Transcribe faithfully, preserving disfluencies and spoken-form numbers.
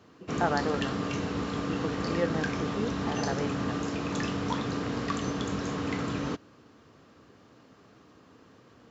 a Verona i posteriorment fugí a Ravenna.